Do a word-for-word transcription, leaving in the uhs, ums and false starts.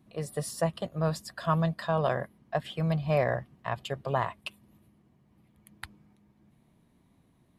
is the second most common color of human hair after black.